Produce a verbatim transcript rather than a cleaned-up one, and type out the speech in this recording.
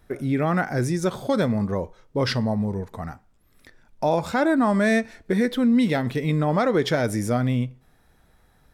ایران عزیز خودمون رو با شما مرور کنم. آخر نامه بهتون میگم که این نامه رو به چه عزیزانی